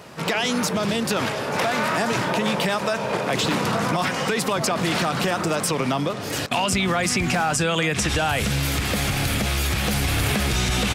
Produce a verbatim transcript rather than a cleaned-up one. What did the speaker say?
Gains momentum. Bang, how many, can you count that? Actually, my, these blokes up here can't count to that sort of number. Aussie racing cars earlier today.